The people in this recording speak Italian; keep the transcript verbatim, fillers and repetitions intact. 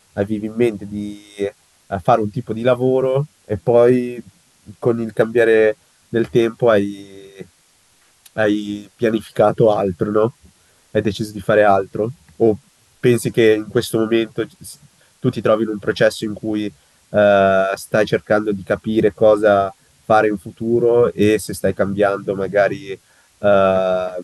avevi in mente di eh, fare un tipo di lavoro e poi con il cambiare del tempo hai, hai pianificato altro, no? Hai deciso di fare altro? O pensi che in questo momento s- tu ti trovi in un processo in cui eh, stai cercando di capire cosa fare in futuro e se stai cambiando magari eh,